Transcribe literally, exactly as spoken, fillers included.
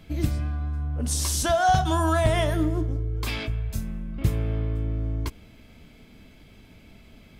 and submarine.